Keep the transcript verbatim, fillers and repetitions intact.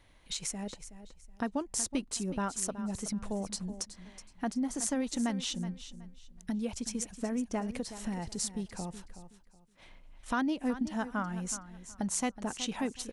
she said. "I want to speak to you about something that is important and necessary to mention, and yet it is a very delicate affair to speak of." Fanny opened her eyes and said that she hoped